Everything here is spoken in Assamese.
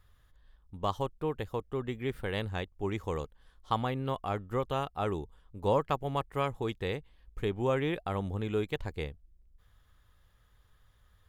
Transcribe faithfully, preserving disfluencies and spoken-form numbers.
বাসত্তৰ তেসত্তৰ ডিগ্ৰী ফেৰেনহাইট পৰিসৰত সামান্য আৰ্দ্ৰতা আৰু গড় তাপমাত্ৰাৰ সৈতে ফেব্ৰুৱাৰীৰ আৰম্ভণিলৈকে থাকে।